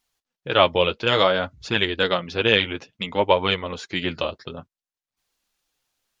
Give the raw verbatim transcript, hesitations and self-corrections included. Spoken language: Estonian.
Erapooletu jagaja, selged jagamise reeglid ning vaba võimalus kõigil taotleda.